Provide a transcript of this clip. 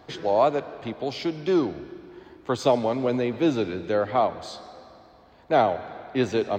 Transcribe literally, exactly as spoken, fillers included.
law that people should do for someone when they visited their house. Now, is it a